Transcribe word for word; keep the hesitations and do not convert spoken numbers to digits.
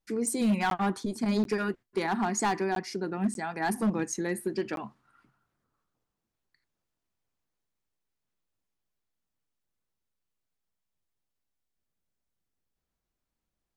书信，然后提前一周点好下周要吃的东西，然后给他送过去，类似这种。